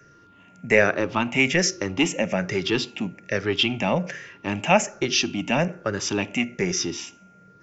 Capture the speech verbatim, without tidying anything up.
There are advantages and disadvantages to averaging down, and thus it should be done on a selective basis.